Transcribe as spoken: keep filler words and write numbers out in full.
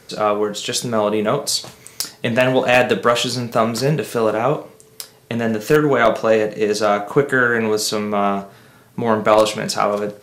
uh, where it's just the melody notes. And then we'll add the brushes and thumbs in to fill it out. And then the third way I'll play it is uh, quicker and with some uh, more embellishments out of it.